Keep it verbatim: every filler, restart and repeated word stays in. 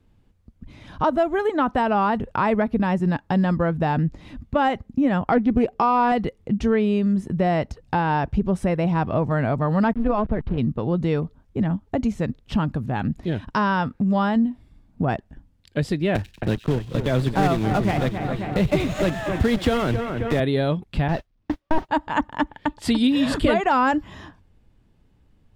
Although really not that odd. I recognize a, a number of them. But, you know, arguably odd dreams that uh, people say they have over and over. We're not going to do all thirteen, but we'll do, you know, a decent chunk of them. Yeah. Um, one, what? I said, yeah. Like, cool. Like, I was agreeing oh, with okay, you. Like, okay, okay. Like, preach on, Daddy-O, cat. So you, you just can't... Right on.